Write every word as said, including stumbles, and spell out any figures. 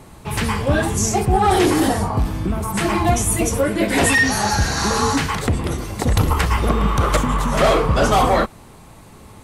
Pick one! Send the next six birthday presents. Oh, that's not work.